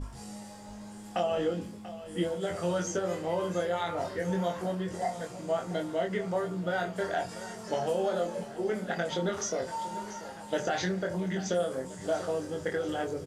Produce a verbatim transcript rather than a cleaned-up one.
اه يقول بيقول لك هو السبب، هو اللي ضيعنا يا ابني. ما هو بيضيع، ما المهاجم برضه مضيع الفرقه. ما هو لو جون احنا مش هنخسر، بس عشان انت جون جه بسببك. لا خلاص ده انت كده اللي هزمت.